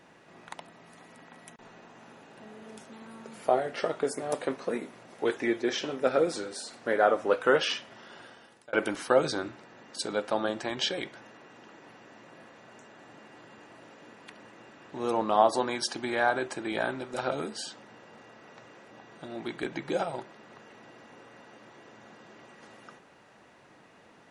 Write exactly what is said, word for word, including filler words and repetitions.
The fire truck is now complete, with the addition of the hoses made out of licorice that have been frozen so that they'll maintain shape. A little nozzle needs to be added to the end of the hose, and we'll be good to go.